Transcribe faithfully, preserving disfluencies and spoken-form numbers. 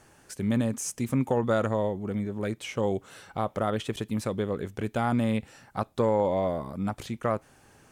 sixty minutes, Stephen Colbert ho bude mít v Late Show a právě ještě předtím se objevil i v Británii a to například